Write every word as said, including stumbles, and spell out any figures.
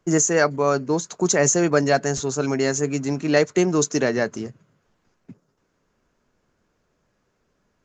जैसे अब दोस्त कुछ ऐसे भी बन जाते हैं सोशल मीडिया से कि जिनकी लाइफ टाइम दोस्ती रह जाती है।